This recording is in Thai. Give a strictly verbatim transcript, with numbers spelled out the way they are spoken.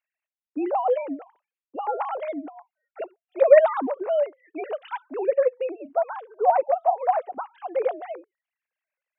นี่ล้อเล่นล้อล้อเล่นเสียเวลาหมดเลยนี่ก็พักอยู่ในด้วยปีประมาณร้อยกว่าสองร้อยฉบับทำได้ยังไง